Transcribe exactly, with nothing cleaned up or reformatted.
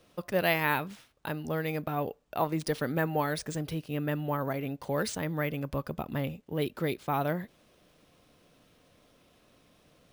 book that I have, I'm learning about all these different memoirs because I'm taking a memoir writing course. I'm writing a book about my late great father.